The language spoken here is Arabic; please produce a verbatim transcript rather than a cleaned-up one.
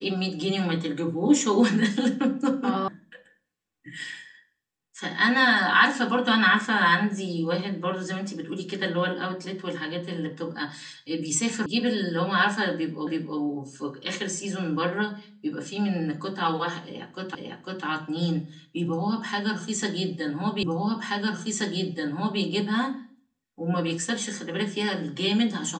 مية جنيه وما تلجبهوش هو ده. اه. فانا عارفه برضو، انا عارفه عندي واحد برضو زي ما انتي بتقولي كده، اللي هو الاوتلت والحاجات اللي بتبقى بيسافر يجيب، اللي هم عارفه بيبقوا بيبقوا في اخر سيزون بره، بيبقى فيه من قطعه واحد قطعه قطعه اتنين، بيبيعوها بحاجه رخيصه جدا، هو بيبيعوها بحاجه رخيصه جدا، هو بيجيبها وما بيكسبش، خلي بالك فيها الجامد، عشان